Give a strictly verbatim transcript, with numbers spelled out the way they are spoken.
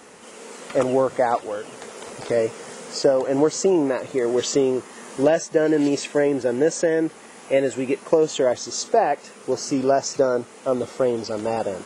and work outward. Okay, so, and we're seeing that here. We're seeing less done in these frames on this end, and as we get closer, I suspect we'll see less done on the frames on that end.